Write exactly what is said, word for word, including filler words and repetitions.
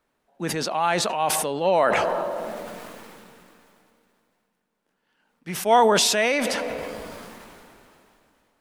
with his eyes off the Lord. Before we're saved,